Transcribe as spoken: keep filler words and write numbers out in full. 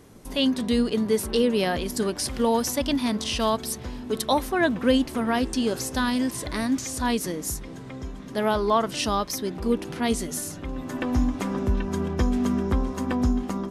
thing to do in this area is to explore second-hand shops which offer a great variety of styles and sizes. There are a lot of shops with good prices.